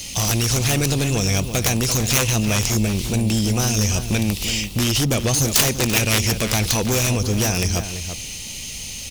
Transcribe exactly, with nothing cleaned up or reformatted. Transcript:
อ๋ออันนี้คนไข้ไม่ต้องเป็นห่วงเลยครับประกันที่คนไข้ทำไว้คือมันมันดีมากเลยครับมันดีที่แบบว่าคนไข้เป็นอะไรคือประกัน cover ให้หมดทุกอย่างเลยครับ